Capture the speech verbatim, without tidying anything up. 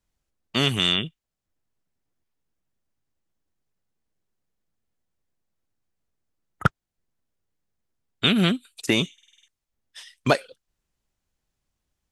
Uhum. Uhum. Sim. Mas,